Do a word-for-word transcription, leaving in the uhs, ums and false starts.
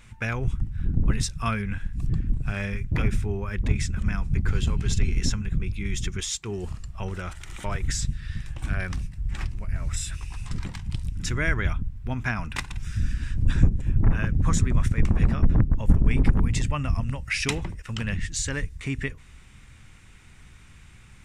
bell on its own uh, go for a decent amount, because obviously it's something that can be used to restore older bikes. Um, what else? Terraria, one pound. Uh, possibly my favourite pickup of the week, which is one that I'm not sure if I'm going to sell it, keep it,